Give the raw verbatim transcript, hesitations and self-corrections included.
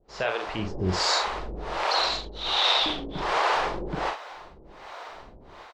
Seven pieces.